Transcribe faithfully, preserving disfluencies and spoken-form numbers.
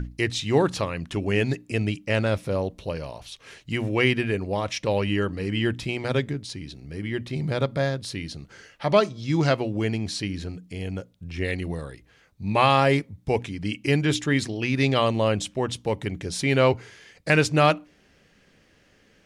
It's your time to win in the N F L playoffs. You've waited and watched all year. Maybe your team had a good season. Maybe your team had a bad season. How about you have a winning season in January? MyBookie, the industry's leading online sportsbook and casino. And it's not